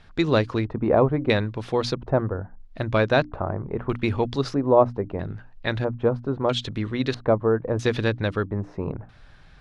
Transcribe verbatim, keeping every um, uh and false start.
be likely to be out again before September, and by that time it would be hopelessly lost again, and have just as much to be rediscovered as if it had never been seen.